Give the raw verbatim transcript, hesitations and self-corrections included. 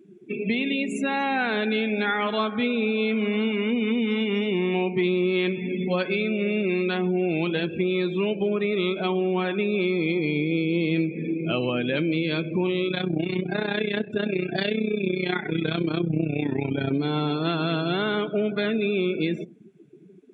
بلسان عربي مبين وإنه لفي زبر الأولين أولم يكن لهم آية أن يعلمه علماء بني إسرائيل